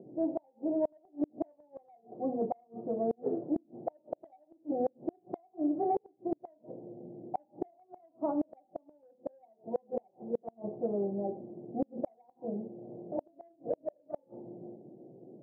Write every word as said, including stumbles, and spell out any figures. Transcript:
Just like when you want to be careful when, like, when you're buying souvenirs, you like to everything with gift wrapping, even if it's just like a certain little comment that someone will say, like, what did I do with my souvenir, like, with that wrapping. Like, it does, it's like,